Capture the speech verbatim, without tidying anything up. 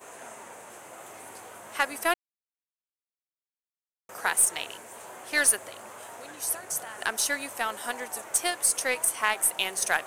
Have you found procrastinating? Here's the thing. When you search that, I'm sure you found hundreds of tips, tricks, hacks, and strategies.